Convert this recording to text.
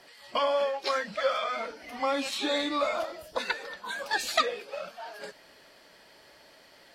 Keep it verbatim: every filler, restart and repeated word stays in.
Oh my God, my Shayla. Shayla.